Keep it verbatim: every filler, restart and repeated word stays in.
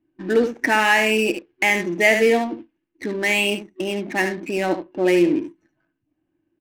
Blue Sky and Devil to Main Infantile playlist.